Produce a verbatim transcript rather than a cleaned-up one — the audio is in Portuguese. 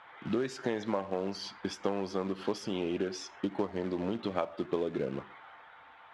Dois cães marrons estão usando focinheiras e correndo muito rápido pela grama.